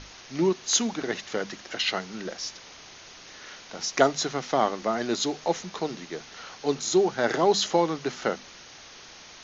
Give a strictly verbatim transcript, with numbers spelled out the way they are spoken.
nur zu gerechtfertigt erscheinen lässt. Das ganze Verfahren war eine so offenkundige und so herausfordernde